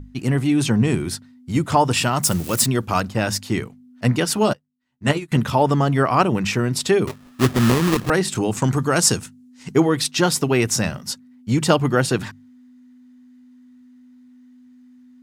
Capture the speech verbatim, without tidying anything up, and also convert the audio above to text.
interviews or news, you call the shots on what's in your podcast queue. And guess what? Now you can call them on your auto insurance too, with the Name Your Price tool from Progressive. It works just the way it sounds. You tell Progressive